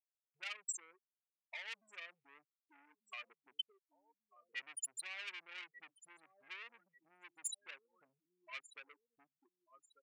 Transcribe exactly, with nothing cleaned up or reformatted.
Thou said, all beyond this are the pictures, and his desire in order to obtain a greater degree of respect from our fellow creatures.